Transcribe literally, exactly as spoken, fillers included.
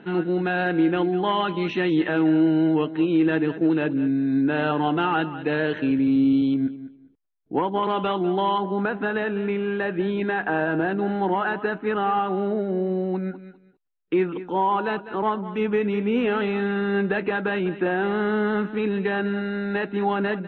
عنهما من الله شيئا وقيل ادخلا النار مع الداخلين وضرب الله مثلا للذين آمنوا امرأة فرعون إذ قالت رب ابن لي عندك بيتا في الجنة ونجني